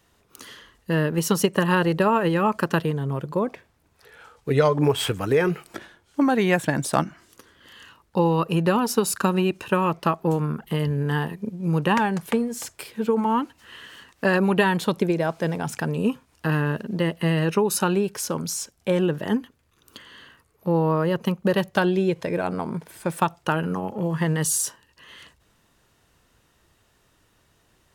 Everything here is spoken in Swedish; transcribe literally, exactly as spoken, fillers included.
Vi som sitter här idag är jag, Katarina Norrgård. Och jag, Mosse Wallén. Och Maria Svensson. Och idag så ska vi prata om en modern finsk roman. Modern så tillvida att den är ganska ny. Det är Rosa Liksoms Älven. Och jag tänkte berätta lite grann om författaren och, och hennes